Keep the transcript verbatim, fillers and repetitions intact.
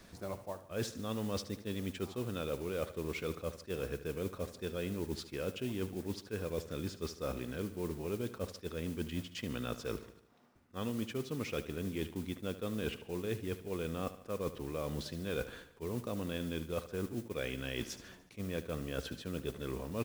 Այս նանոմասնիկների միջոցով հնարավոր է ախտորոշել քաղցկեղը, հետևել քաղցկեղային ուռուցքի աճը եւ ուռուցքը հեռացնելիս վստահ լինել, որ որևէ քաղցկեղային բջիջ չի մնացել։ Նանոմիջոցը մշակել են երկու գիտնականներ՝ Օլեհ եւ Օլենա Տարատուլա ամուսինները, որոնք ԱՄՆ-ն ներգաղթել Ուկրաինայից։ Քիմիական միացությունը գտնելու համար